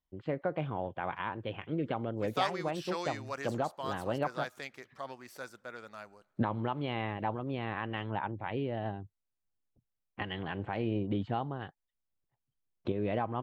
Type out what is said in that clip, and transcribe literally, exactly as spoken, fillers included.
sẽ có cái hồ tà bạ, anh chạy hẳn vô trong lên quẹo trái quán thuốc trong trong góc là quán góc đó. Đông lắm nha, đông lắm nha. Anh ăn là anh phải uh, anh ăn là anh phải đi sớm á, chịu vậy đông lắm.